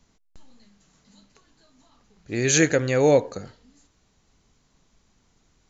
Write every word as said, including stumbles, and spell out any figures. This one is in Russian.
привяжи ко мне okko